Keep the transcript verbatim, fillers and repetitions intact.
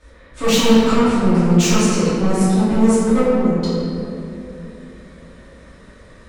for she had confidently trusted in his keeping his appointment.